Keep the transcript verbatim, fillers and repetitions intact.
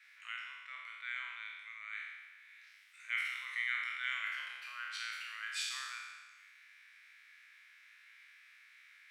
I looked up and down, and when I, after looking up and down a couple times after I had started,